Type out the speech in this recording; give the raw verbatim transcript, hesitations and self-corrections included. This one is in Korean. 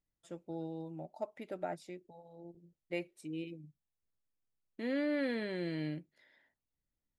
주고 뭐 커피도 마시고 그랬지. 음.